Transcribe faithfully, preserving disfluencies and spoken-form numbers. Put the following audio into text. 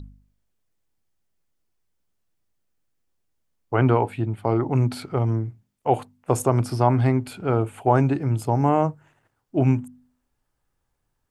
Freunde auf jeden Fall und, ähm, auch was damit zusammenhängt, äh, Freunde im Sommer, um